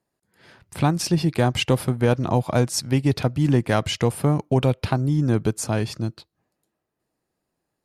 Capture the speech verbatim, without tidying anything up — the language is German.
Pflanzliche Gerbstoffe werden auch als vegetabile Gerbstoffe oder Tannine bezeichnet.